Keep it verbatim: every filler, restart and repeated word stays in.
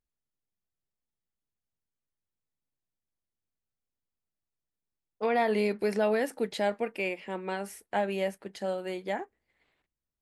Órale, pues la voy a escuchar porque jamás había escuchado de ella.